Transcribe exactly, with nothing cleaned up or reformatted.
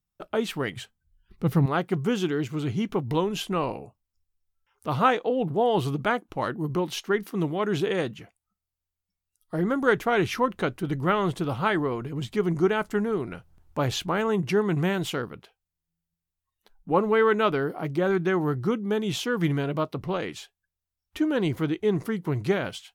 the ice rinks, but from lack of visitors was a heap of blown snow. The high old walls of the back part were built straight from the water's edge. I remember I tried a shortcut through the grounds to the high road and was given good afternoon by a smiling German manservant. One way or another, I gathered there were a good many serving men about the place, too many for the infrequent guests,